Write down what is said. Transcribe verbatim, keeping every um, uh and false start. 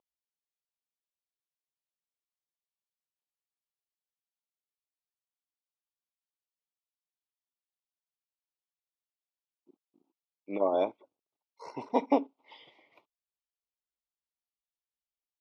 No, eh?